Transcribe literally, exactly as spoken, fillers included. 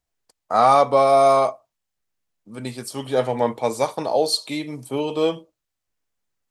Aber wenn ich jetzt wirklich einfach mal ein paar Sachen ausgeben würde,